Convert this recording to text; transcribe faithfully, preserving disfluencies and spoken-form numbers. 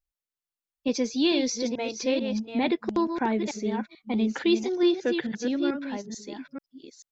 It is used in maintaining medical privacy and increasingly for consumer privacy.